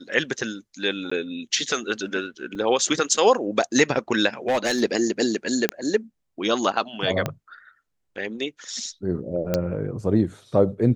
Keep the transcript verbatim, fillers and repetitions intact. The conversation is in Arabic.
علبه التشيتن اللي هو سويت اند ساور وبقلبها كلها واقعد اقلب قلب قلب قلب قلب ويلا هم يا اه جماعه، فاهمني؟ بيبقى ظريف. طيب انت